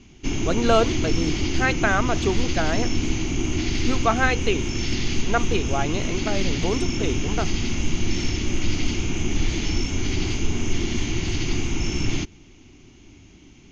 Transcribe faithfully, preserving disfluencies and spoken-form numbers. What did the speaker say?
Bánh lớn, bởi vì hai mươi tám mà trúng một cái Hưu có hai tỷ, năm tỷ của anh ấy, anh vay thành bốn mươi tỷ đúng không?